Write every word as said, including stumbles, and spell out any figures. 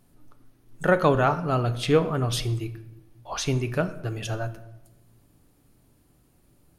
Recaurà l'elecció en el síndic o síndica de més edat.